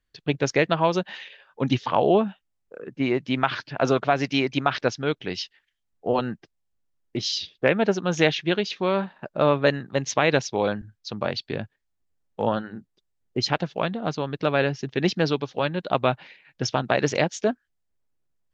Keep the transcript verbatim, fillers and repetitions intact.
bringt das Geld nach Hause. Und die Frau, die, die macht, also quasi die, die macht das möglich. Und ich stelle mir das immer sehr schwierig vor, äh, wenn, wenn zwei das wollen, zum Beispiel. Und ich hatte Freunde, also mittlerweile sind wir nicht mehr so befreundet, aber das waren beides Ärzte.